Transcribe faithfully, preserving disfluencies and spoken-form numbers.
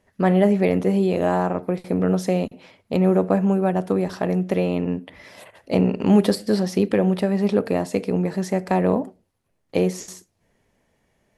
maneras diferentes de llegar. Por ejemplo, no sé, en Europa es muy barato viajar en tren, en muchos sitios así, pero muchas veces lo que hace que un viaje sea caro es